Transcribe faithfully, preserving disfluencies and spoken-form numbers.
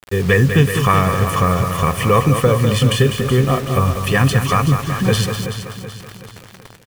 valpe fra, fra, fra flokken, før vi ligesom selv begynder at fjerne sig fra dem. Altså,